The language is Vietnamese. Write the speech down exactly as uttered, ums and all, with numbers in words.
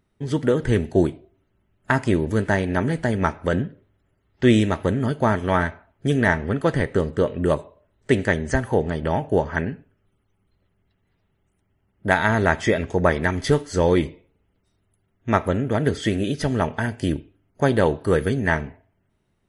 giúp đỡ thêm củi. A Cửu vươn tay nắm lấy tay Mạc Vấn. Tuy Mạc Vấn nói qua loa, nhưng nàng vẫn có thể tưởng tượng được tình cảnh gian khổ ngày đó của hắn. Đã là chuyện của bảy năm trước rồi. Mạc Vấn đoán được suy nghĩ trong lòng A Cửu, quay đầu cười với nàng.